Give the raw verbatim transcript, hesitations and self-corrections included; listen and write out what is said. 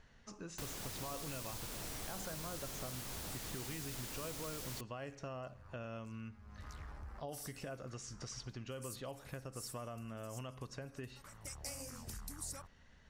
ist, das, das war unerwartet. Erst einmal, dass dann die Theorie sich mit Joyboy und so weiter ähm, aufgeklärt, also dass, dass es mit dem Joyboy sich aufgeklärt hat, das war dann hundertprozentig.